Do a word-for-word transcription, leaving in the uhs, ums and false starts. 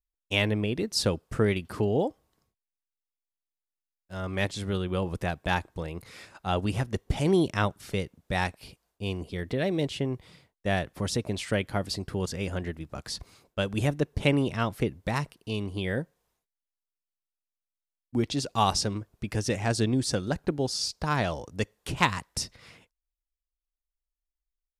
animated, so pretty cool. Uh, matches really well with that back bling. Uh, we have the Penny outfit back in here. Did I mention that Forsaken Strike harvesting tool is eight hundred V bucks? But we have the Penny outfit back in here, which is awesome because it has a new selectable style, the cat.